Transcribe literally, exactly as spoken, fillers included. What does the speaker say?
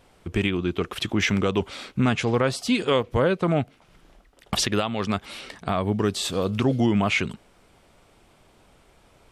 периода и только в текущем году начал расти, поэтому всегда можно выбрать другую машину.